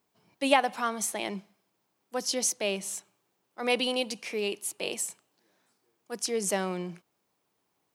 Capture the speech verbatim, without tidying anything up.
But yeah, the promised land. What's your space? Or maybe you need to create space. What's your zone?